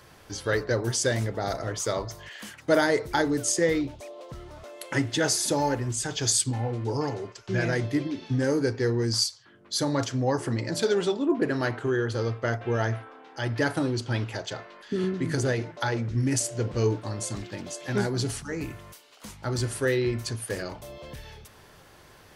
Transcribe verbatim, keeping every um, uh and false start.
right, that we're saying about ourselves. But I, I would say I just saw it in such a small world that yeah. I didn't know that there was so much more for me. And so there was a little bit in my career as I look back where I, I definitely was playing catch up mm-hmm. because I, I missed the boat on some things and I was afraid. I was afraid to fail.